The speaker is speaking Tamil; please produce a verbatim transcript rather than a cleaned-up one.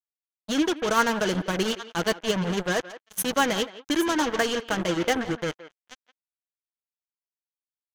இந்து புராணங்களின்படி அகத்திய முனிவர் சிவனை திருமண உடையில் கண்ட இடம் இது.